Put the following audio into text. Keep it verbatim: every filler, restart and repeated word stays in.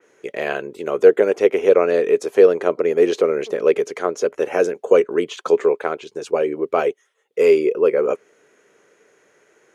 and, you know, they're going to take a hit on it. It's a failing company, and they just don't understand. Like, it's a concept that hasn't quite reached cultural consciousness. Why you would buy a, like, a, a